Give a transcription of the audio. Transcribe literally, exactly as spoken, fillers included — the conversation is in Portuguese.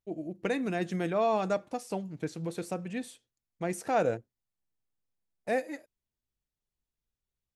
o, o prêmio, né, de melhor adaptação. Não sei se você sabe disso. Mas, cara, é, é-